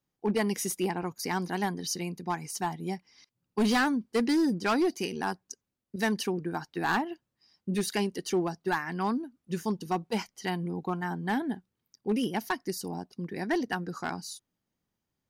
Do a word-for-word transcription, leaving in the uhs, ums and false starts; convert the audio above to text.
Och den existerar också i andra länder, så det är inte bara i Sverige. Och jante bidrar ju till att, vem tror du att du är? Du ska inte tro att du är någon. Du får inte vara bättre än någon annan. Och det är faktiskt så att om du är väldigt ambitiös